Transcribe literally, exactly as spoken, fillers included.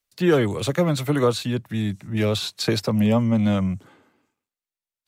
stiger jo, og så kan man selvfølgelig godt sige, at vi, vi også tester mere, men øhm,